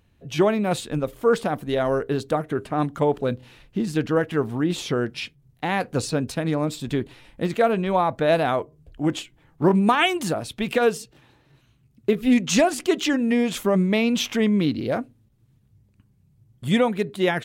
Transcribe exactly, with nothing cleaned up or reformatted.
Joining us in the first half of the hour is Doctor Tom Copeland. He's the Director of Research at the Centennial Institute. And he's got a new op-ed out, which reminds us, because if you just get your news from mainstream media, you don't get the actual